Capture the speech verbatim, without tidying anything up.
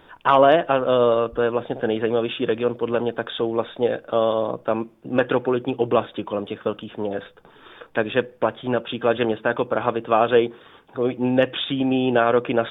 Ale, a to je vlastně ten nejzajímavější region podle mě, tak jsou vlastně tam metropolitní oblasti kolem těch velkých měst. Takže platí například, že města jako Praha vytvářejí nepřímý nároky na